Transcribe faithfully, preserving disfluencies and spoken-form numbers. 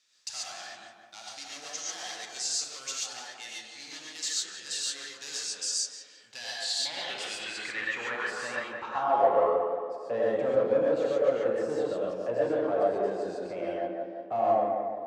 time. Not to be melodramatic, this is the first time in human history, the history of business, that small businesses can enjoy the same power in terms of infrastructure and systems as enterprise businesses can. Um,